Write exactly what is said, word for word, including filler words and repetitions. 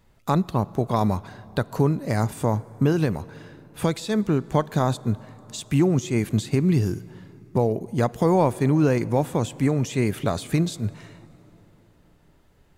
andre programmer, der kun er for medlemmer. For eksempel podcasten Spionchefens Hemmelighed, hvor jeg prøver at finde ud af, hvorfor spionchef Lars Findsen